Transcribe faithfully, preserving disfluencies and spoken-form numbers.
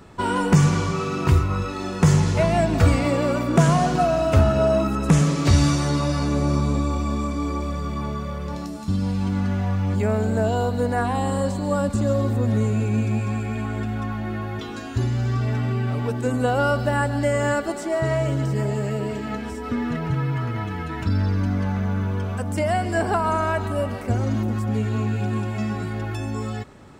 Your loving eyes watch over me with the love that never changes, a tender heart that comforts me.